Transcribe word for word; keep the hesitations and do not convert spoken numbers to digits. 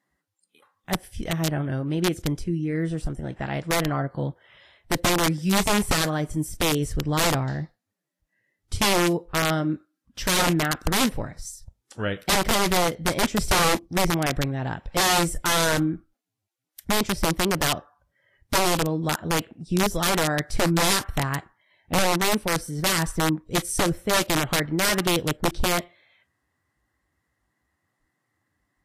I, I don't know, maybe it's been two years or something like that. I had read an article that they were using satellites in space with LiDAR to um, try and map the rainforests. Right. And kind of the, the interesting reason why I bring that up is um, the interesting thing about being able to like use LiDAR to map that. I mean, the rainforest is vast and it's so thick and hard to navigate. Like we can't